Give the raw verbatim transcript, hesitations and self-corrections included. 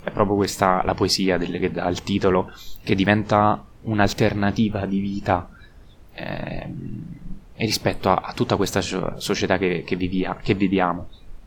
È proprio questa la poesia del, che dà il titolo, che diventa un'alternativa di vita eh, rispetto a, a tutta questa società che, che, vivia, che viviamo.